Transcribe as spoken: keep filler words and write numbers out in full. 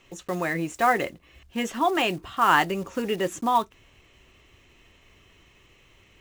from where he started. His homemade pod included a small